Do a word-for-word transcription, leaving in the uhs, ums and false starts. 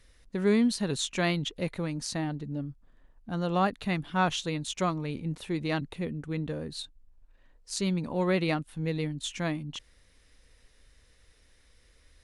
The rooms had a strange echoing sound in them, and the light came harshly and strongly in through the uncurtained windows, seeming already unfamiliar and strange.